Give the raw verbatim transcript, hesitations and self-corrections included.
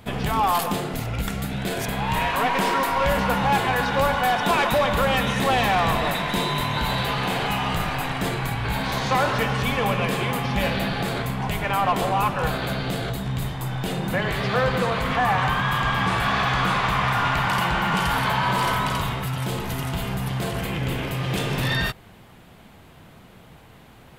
The job. And Wreck-It clears the Pathfinder scoring pass. Five-point grand slam. Sargentino with a huge hit. Taking out a blocker. Very turbulent pass.